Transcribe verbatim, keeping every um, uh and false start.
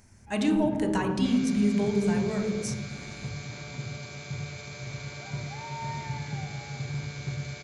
I do hope that thy deeds be as bold as thy words.